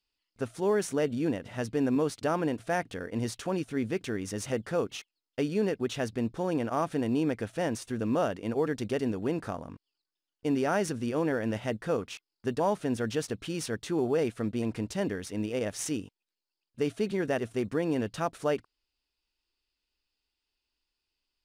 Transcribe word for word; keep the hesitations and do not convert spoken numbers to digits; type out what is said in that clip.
The Flores-led unit has been the most dominant factor in his twenty-three victories as head coach, a unit which has been pulling an often anemic offense through the mud in order to get in the win column. In the eyes of the owner and the head coach, the Dolphins are just a piece or two away from being contenders in the A F C. They figure that if they bring in a top-flight